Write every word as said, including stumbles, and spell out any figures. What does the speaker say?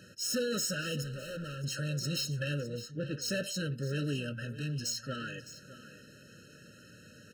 Suicides of all non-transition metals, with exception of beryllium, have been described.